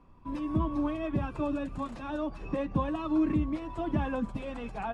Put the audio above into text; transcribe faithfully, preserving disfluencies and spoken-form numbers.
Mismo mueve a todo el condado, de todo el aburrimiento ya los tiene.